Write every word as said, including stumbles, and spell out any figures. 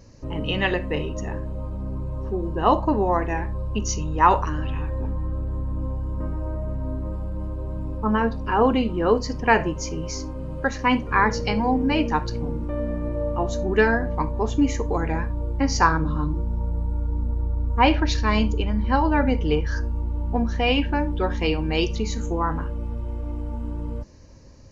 en innerlijk weten. Voel welke woorden iets in jou aanraken. Vanuit oude Joodse tradities verschijnt aartsengel Metatron als hoeder van kosmische orde en samenhang. Hij verschijnt in een helder wit licht, omgeven door geometrische vormen.